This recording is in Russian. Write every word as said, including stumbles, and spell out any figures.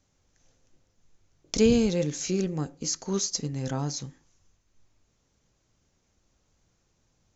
трейлер фильма искусственный разум